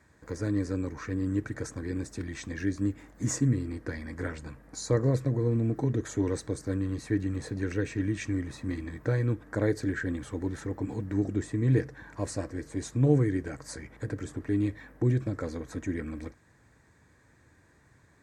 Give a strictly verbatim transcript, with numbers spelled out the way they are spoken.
Наказание за нарушение неприкосновенности личной жизни и семейной тайны граждан. Согласно Уголовному кодексу, распространение сведений, содержащих личную или семейную тайну, карается лишением свободы сроком от двух до семи лет, а в соответствии с новой редакцией это преступление будет наказываться тюремным законом.